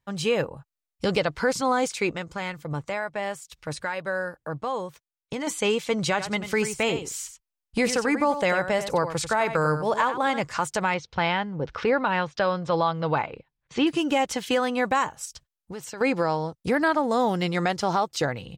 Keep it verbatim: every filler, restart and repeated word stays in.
you. You'll get a personalized treatment plan from a therapist, prescriber, or both in a safe and judgment-free space. Your cerebral therapist or prescriber will outline a customized plan with clear milestones along the way, so you can get to feeling your best. With Cerebral, you're not alone in your mental health journey.